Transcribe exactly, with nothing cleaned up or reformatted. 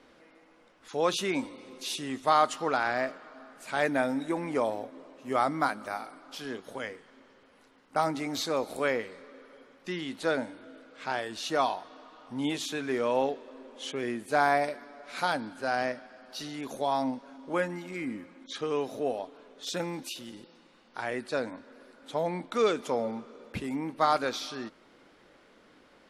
佛性启发出来，才能拥有圆满的智慧。当今社会，地震、海啸、泥石流、水灾、旱灾、饥荒、瘟疫、车祸、身体癌症，从各种频发的事